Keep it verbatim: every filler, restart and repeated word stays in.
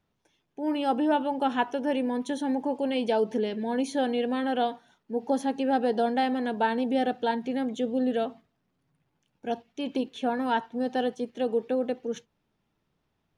ପୁଣି ଅଭିଭାବକଙ୍କ ହାତ ଧରି ମଞ୍ଚ ସମ୍ମୁଖକୁ ନେଇ ଯାଉଥିଲେ। ମଣିଷ ନିର୍ମାଣର ମୁକସାକ୍ଷୀ ଭାବେ ଦଣ୍ଡାୟମାନ ବାଣୀବିହାର ପ୍ଲାଟିନମ ଜୁବୁଲିର ପ୍ରତିଟି କ୍ଷଣ ଆତ୍ମୀୟତାର ଚିତ୍ର ଗୋଟେ ଗୋଟେ